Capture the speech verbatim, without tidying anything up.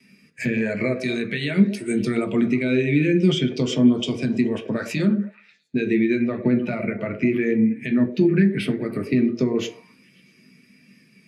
eh, ratio de payout dentro de la política de dividendos. Estos son ocho céntimos por acción de dividendo a cuenta a repartir en, en octubre, que son cuatrocientos